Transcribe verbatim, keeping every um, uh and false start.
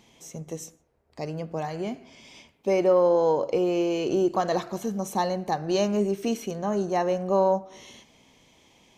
sientes cariño por alguien, pero eh, y cuando las cosas no salen tan bien es difícil, ¿no? Y ya vengo